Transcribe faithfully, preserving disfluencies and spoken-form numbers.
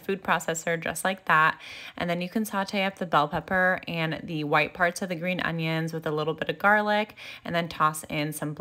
food processor just like that. And then you can saute up the bell pepper and the white parts of the green onions with a little bit of garlic, and then toss in some